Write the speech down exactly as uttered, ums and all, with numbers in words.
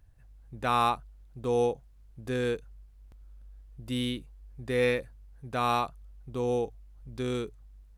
だ、ど、で、di, de, da, do, de